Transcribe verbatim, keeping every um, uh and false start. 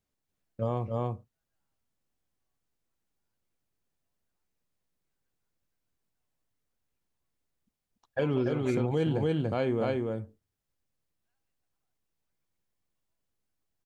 اه اه. حلو ده، حلو بس ده بس مملة. مملة. ايوه ايوه. ايوه ايوه.